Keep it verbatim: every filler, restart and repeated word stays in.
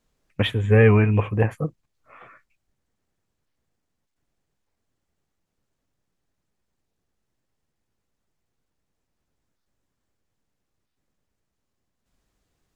ماشي ازاي وايه المفروض يحصل؟